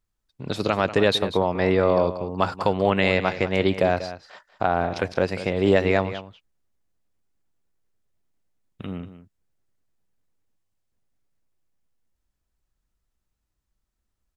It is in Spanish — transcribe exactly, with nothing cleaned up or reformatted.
Las otras materias son como medio, como más comunes, más genéricas al resto de las ingenierías, digamos. Mm.